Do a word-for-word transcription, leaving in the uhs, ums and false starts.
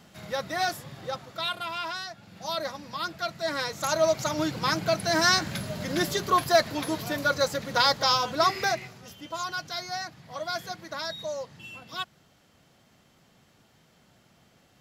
यह देश यह पुकार रहा है और हम मांग करते हैं, सारे लोग सामूहिक मांग करते हैं कि निश्चित रूप से कुलदीप सेंगर जैसे विधायक का अविलंब इस्तीफा होना चाहिए और वैसे विधायक को